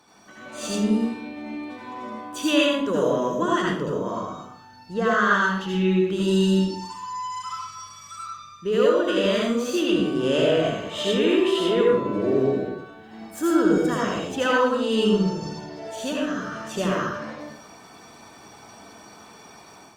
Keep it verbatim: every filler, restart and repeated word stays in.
七，千朵万朵压枝低，流连戏也时时舞，自在娇莺恰恰。